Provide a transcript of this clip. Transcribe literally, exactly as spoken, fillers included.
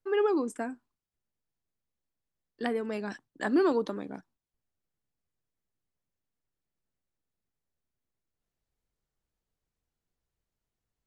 A mí no me gusta la de Omega. A mí no me gusta Omega.